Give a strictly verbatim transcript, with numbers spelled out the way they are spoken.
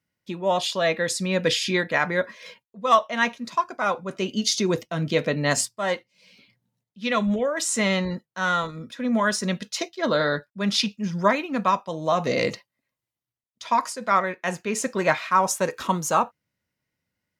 Walschlager, Samia Bashir, Gabrielle. Well, and I can talk about what they each do with Ungivenness, but, you know, Morrison, um, Toni Morrison in particular, when she's writing about Beloved, talks about it as basically a house that it comes up